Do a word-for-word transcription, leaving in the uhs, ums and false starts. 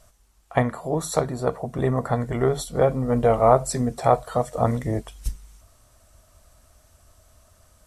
Ein Großteil dieser Probleme kann gelöst werden, wenn der Rat sie mit Tatkraft angeht.